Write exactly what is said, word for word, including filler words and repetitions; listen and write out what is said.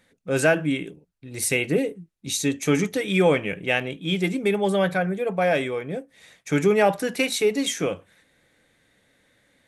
Özel bir liseydi. İşte çocuk da iyi oynuyor. Yani iyi dediğim benim o zaman halime göre bayağı iyi oynuyor. Çocuğun yaptığı tek şey de şu.